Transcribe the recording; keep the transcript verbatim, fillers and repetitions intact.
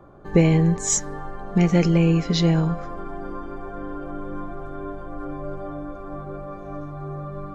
bent met het leven zelf.